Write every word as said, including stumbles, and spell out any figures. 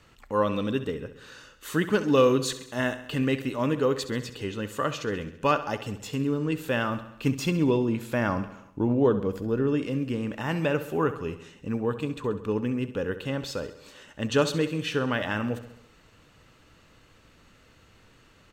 or unlimited data. Frequent loads can make the on-the-go experience occasionally frustrating, but I continually found, continually found reward both literally in-game and metaphorically in working toward building a better campsite and just making sure my animal